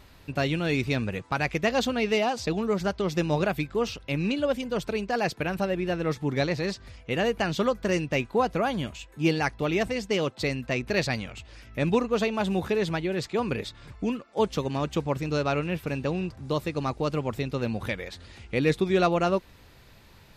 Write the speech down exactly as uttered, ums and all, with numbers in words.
treinta y uno de diciembre. Para que te hagas una idea, según los datos demográficos, en mil novecientos treinta la esperanza de vida de los burgaleses era de tan solo treinta y cuatro años y en la actualidad es de ochenta y tres años. En Burgos hay más mujeres mayores que hombres, un ocho coma ocho por ciento de varones frente a un doce coma cuatro por ciento de mujeres. El estudio elaborado